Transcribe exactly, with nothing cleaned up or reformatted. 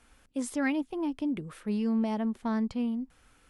Is there anything I can do for you, Madame Fontaine?